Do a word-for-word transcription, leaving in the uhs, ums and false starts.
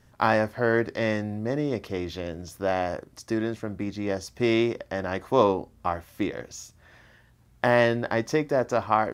I have heard in many occasions that students from B G S P, and I quote, are fierce. And I take that to heart